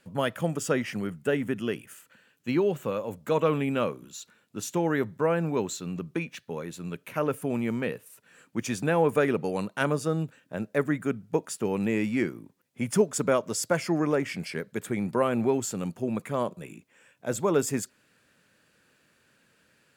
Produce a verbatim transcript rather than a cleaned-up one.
my conversation with David Leaf, the author of God Only Knows, the story of Brian Wilson, the Beach Boys and the California Myth, which is now available on Amazon and every good bookstore near you. He talks about the special relationship between Brian Wilson and Paul McCartney, as well as his